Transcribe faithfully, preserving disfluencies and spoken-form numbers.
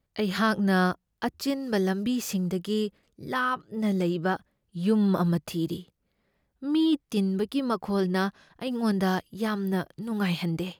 ꯑꯩꯍꯥꯛꯅ ꯑꯆꯤꯟꯕ ꯂꯝꯕꯤꯁꯤꯡꯗꯒꯤ ꯂꯥꯞꯅ ꯂꯩꯕ ꯌꯨꯝ ꯑꯃ ꯊꯤꯔꯤ, ꯃꯤ ꯇꯤꯟꯕꯒꯤ ꯃꯈꯣꯜꯅ ꯑꯩꯉꯣꯟꯗ ꯌꯥꯝꯅ ꯅꯨꯡꯉꯥꯏꯍꯟꯗꯦ꯫